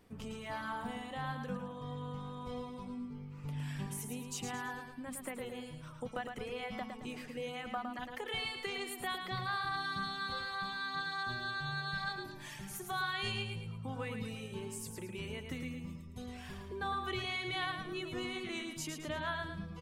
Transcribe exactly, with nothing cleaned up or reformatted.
Gia аэродром. Свеча на столе у портрета и хлебом накрытый стакан. Свои у войны есть приметы, но время не вылечит ран.